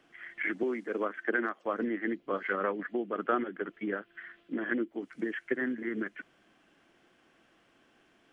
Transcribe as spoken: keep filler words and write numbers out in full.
ji bo derbaskerina xwarinê hinek bajara û ji bo berdana girtiya me hinek û bêşkirin lê me